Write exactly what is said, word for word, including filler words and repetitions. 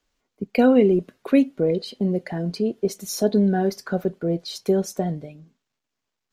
The Coahuila Creek Bridge in the county is the southernmost covered bridge still standing.